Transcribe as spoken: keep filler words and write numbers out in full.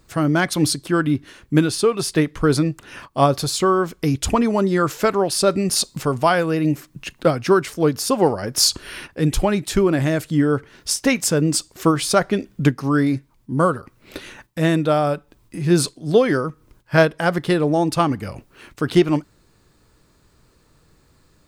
from a maximum security Minnesota State Prison uh, to serve a twenty-one year federal sentence for violating uh, George Floyd's civil rights and twenty-two and a half year state sentence for second degree murder. And uh, his lawyer had advocated a long time ago for keeping him